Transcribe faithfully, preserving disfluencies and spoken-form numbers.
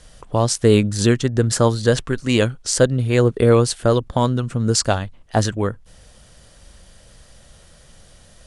Whilst they exerted themselves desperately, a sudden hail of arrows fell upon them from the sky, as it were.